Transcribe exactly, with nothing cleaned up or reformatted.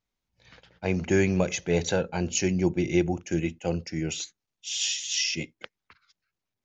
I'm doing much better, and soon you'll be able to return to your shape.